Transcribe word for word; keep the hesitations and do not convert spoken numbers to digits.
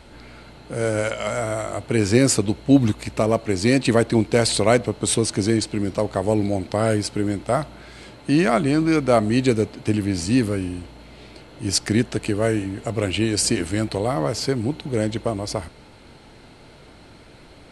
é, a, a presença do público que está lá presente, vai ter um test ride para pessoas que quiserem experimentar o cavalo, montar e experimentar, e além da mídia da televisiva e, e escrita que vai abranger esse evento lá, vai ser muito grande para a nossa